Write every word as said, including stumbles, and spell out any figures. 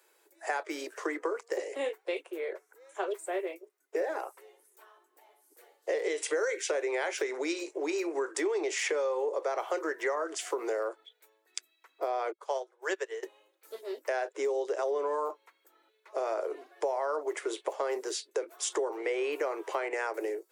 Happy pre-birthday. Thank you. How exciting. Yeah. It's very exciting, actually. We we were doing a show about one hundred yards from there uh, called Riveted mm-hmm. at the old Eleanor uh, bar, which was behind this, the store Made on Pine Avenue.